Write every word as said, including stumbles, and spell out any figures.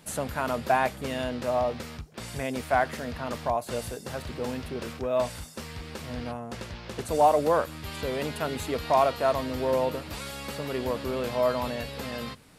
some kind of back-end uh, manufacturing kind of process that has to go into it as well. And uh, it's a lot of work. So anytime you see a product out on the world, somebody worked really hard on it, and